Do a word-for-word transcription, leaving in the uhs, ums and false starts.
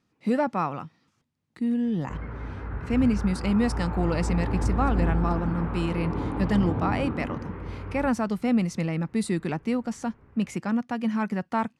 Hyvä Paula. Kyllä. Feminismiys ei myöskään kuulu esimerkiksi Valviran valvonnan piiriin, joten lupaa ei peruta. Kerran saatu feminismileima pysyy kyllä tiukassa, miksi kannattaakin harkita tarkkaan